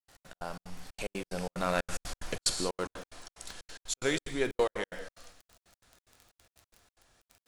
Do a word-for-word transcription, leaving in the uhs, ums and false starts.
um, caves and whatnot I've explored. So there used to be a door here.